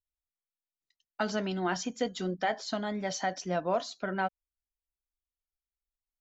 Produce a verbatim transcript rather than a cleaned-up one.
Els aminoàcids adjuntats són enllaçats llavors per un altre aminoàcid.